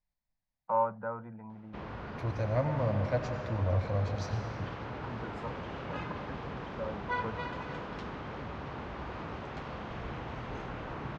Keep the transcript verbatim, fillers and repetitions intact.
اه الدوري الانجليزي. توتنهام ما خدش بطولة آخر عشر سنين. بالظبط. طيب خش.